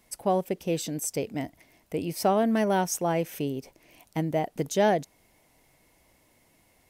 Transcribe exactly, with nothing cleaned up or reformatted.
qualification statement that you saw in my last live feed, and that the judge